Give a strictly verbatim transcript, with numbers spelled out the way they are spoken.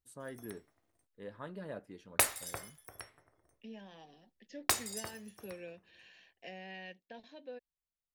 olsaydı e, hangi hayatı yaşamak isterdin? Ya çok güzel bir soru. Ee, daha böyle